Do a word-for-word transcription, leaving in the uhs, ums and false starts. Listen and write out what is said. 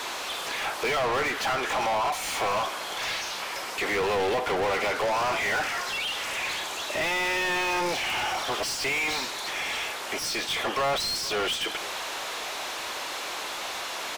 They are ready, time to come off. Uh, give you a little look at what I got going on here. And a little steam. You can see it's compressed. There's two